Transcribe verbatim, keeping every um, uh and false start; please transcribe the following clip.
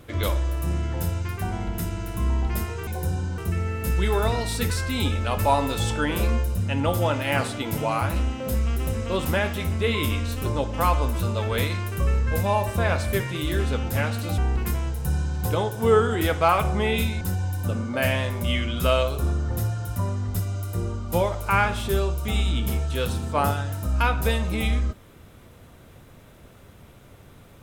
Go. We were all sixteen up on the screen, and no one asking why. Those magic days with no problems in the way. Oh, how fast fifty years have passed us. Don't worry about me, the man you love, for I shall be just fine. I've been here